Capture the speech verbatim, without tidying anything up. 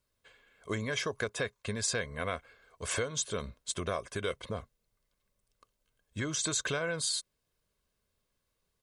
Och inga tjocka täcken i sängarna, och fönstren stod alltid öppna. Eustace Clarence